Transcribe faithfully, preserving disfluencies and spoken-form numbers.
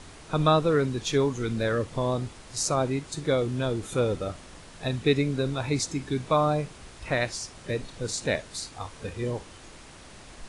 Her mother and the children thereupon decided to go no further, and bidding them a hasty good-bye, Tess bent her steps up the hill.